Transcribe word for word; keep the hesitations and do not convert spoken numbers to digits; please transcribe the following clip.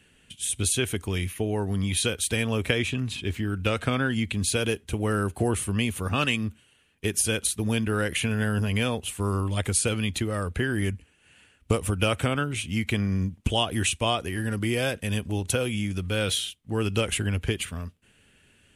specifically for when you set stand locations. If you're a duck hunter, you can set it to where, of course, for me, for hunting, it sets the wind direction and everything else for like a seventy-two hour period. But for duck hunters, you can plot your spot that you're going to be at, and it will tell you the best where the ducks are going to pitch from.